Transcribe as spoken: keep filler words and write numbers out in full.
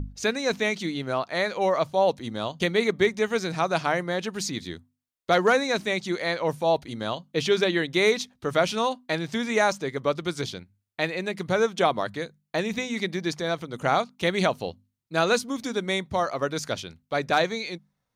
Sending a thank you email and or a follow-up email can make a big difference in how the hiring manager perceives you. By writing a thank you and or follow-up email, it shows that you're engaged, professional, and enthusiastic about the position. And in a competitive job market, anything you can do to stand out from the crowd can be helpful. Now let's move to the main part of our discussion by diving in.